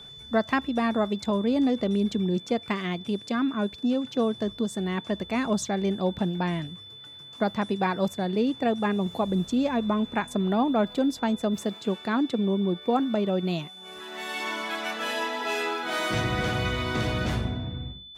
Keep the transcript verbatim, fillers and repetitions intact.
រដ្ឋាភិបាលរដ្ឋ Victoria នៅតែមានជំនឿចិត្តថាអាចរៀបចំឲ្យភ្ញៀវចូលទៅទស្សនាព្រឹត្តិការណ៍ Australian Open បានរដ្ឋាភិបាលអូស្ត្រាលីត្រូវបានបង្គាប់បញ្ជាឲ្យបង់ប្រាក់សំណងដល់ជនស្វែងសុំសិទ្ធិជ្រកកោនចំនួនone thousand three hundredនាក់